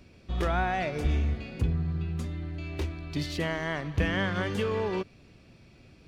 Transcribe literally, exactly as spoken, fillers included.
bright to shine down your